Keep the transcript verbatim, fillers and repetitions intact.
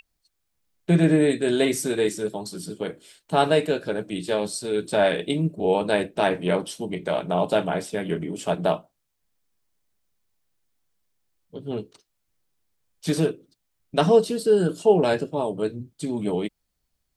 对对对对对，类似类似红十字会，它那个可能比较是在英国那一带比较出名的，然后在马来西亚有流传到。嗯哼，就是，然后就是后来的话，我们就有。